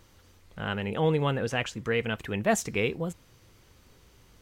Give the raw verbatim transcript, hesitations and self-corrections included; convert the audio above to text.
Um, and the only one that was actually brave enough to investigate was